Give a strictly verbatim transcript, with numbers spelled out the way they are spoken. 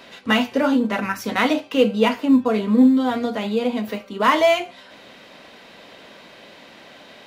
maestros internacionales que viajen por el mundo dando talleres en festivales.